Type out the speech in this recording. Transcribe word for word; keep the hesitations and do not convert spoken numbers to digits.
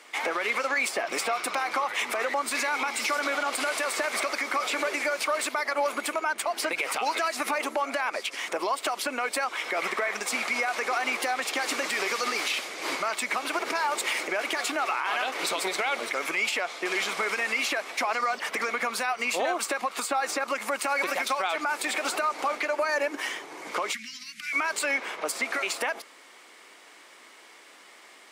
They're ready for the reset. They start to back off. Fatal Monsters out. Matty trying to move it on to No-Tail Step. He's got the concoction ready to go. Throws it back out towards Matumba Man. Thompson will die to the Fatal Bond damage. They've lost Thompson. No-Tail going for the grave of the T P out. They got any damage to catch if they do. They got the leash. Matu comes in with the pounds. They'll be able to catch another. Anna. He's holding his ground. He's going for Nisha. The illusion's moving in. Nisha trying to run. The glimmer comes out. Nisha oh. able to step off the side. Step looking for a target with the concoction. Matu's going to start poking away at him. Concoction will back Matsu. A secret step.